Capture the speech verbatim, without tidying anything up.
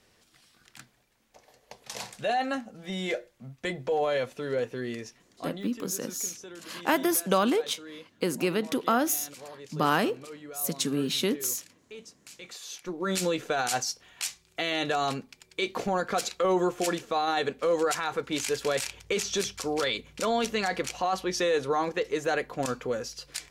Then, the big boy of three by threes. That we possess. And this knowledge is given to us by situations. It's extremely fast, and um, it corner cuts over forty-five and over a half a piece this way. It's just great. The only thing I could possibly say is wrong with it is that it corner twists.